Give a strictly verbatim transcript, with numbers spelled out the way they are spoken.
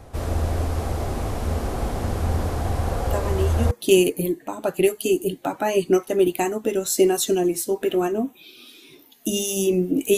Estaba ellos que el Papa, creo que el Papa es norteamericano, pero se nacionalizó peruano y